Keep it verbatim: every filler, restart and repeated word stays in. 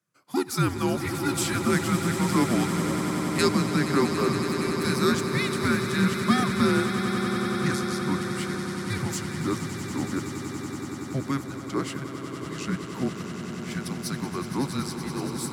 Chodź ze mną i wlecz się do grzecznego dowodu. Ja będę grał na lutni, ty zaś pić będziesz babę. Pies zgodził się i ruszyli razem w drogę. Po pewnym czasie ujrzeli kota, siedzącego na drodze z miną